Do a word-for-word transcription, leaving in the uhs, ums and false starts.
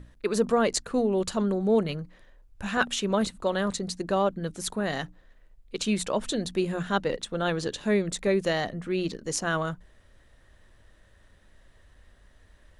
It was a bright, cool autumnal morning. Perhaps she might have gone out into the garden of the square. It used often to be her habit when I was at home to go there and read at this hour.